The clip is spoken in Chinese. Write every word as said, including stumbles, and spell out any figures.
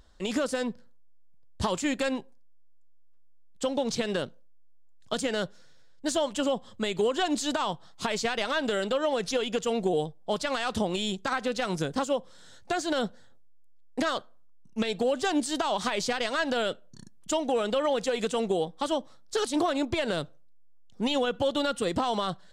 尼克森跑去跟中共签的，而且呢，那时候就说美国认知到海峡两岸的人都认为只有一个中国哦，将来要统一，大概就这样子。他说，但是呢，你看美国认知到海峡两岸的中国人都认为只有一个中国，他说这个情况已经变了。你以为波顿那嘴炮吗？